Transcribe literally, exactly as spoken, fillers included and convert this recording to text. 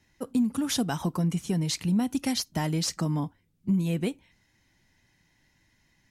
incluso bajo condiciones climáticas tales como nieve,